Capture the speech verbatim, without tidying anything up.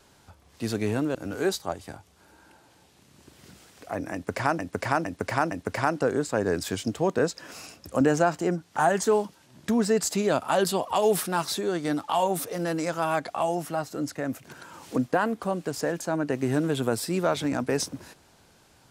Dieser Gehirnwert, ein Österreicher, ein, ein, Bekan ein, Bekan ein, Bekan ein bekannter Österreicher, der inzwischen tot ist, und er sagt ihm, also, du sitzt hier, also auf nach Syrien, auf in den Irak, auf, lasst uns kämpfen. Und dann kommt das Seltsame der Gehirnwäsche, was Sie wahrscheinlich am besten